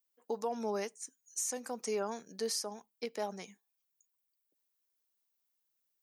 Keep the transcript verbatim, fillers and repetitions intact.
Auban-Moët, cinquante et un, deux cents Épernay